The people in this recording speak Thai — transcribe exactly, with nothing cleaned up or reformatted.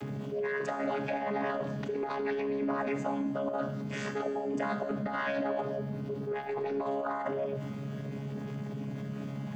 จากโดนแก่แล้วถึงบ้านมันยังมีหมาอีกสองตัวแล้วผมจากคนตายแล้วแม่ก็เป็นเบาหวานเลย